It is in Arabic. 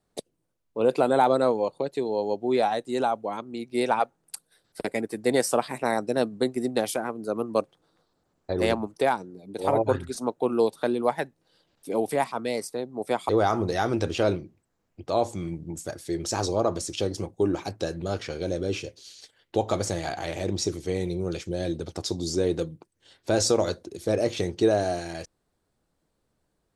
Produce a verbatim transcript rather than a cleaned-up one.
ونطلع نلعب انا واخواتي وابويا عادي يلعب وعمي يجي يلعب. فكانت الدنيا الصراحه، احنا عندنا البنج دي بنعشقها من زمان برضو. حلو هي ده. ممتعه، بتحرك اه. برضو جسمك كله وتخلي الواحد في وفيها حماس، فاهم، وفيها ايوه يا عم، ده يا عم انت بشغل، انت اه في في في مساحه صغيره بس بتشغل جسمك كله، حتى دماغك شغاله يا باشا. توقع مثلا هي- هيرمي السيف فين، يمين ولا شمال، ده انت هتصده ازاي، ده ب- فيها سرعه، فيها الاكشن كده.